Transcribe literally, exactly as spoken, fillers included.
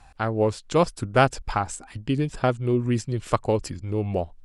I was just to that pass. I didn't have no reasoning faculties no more.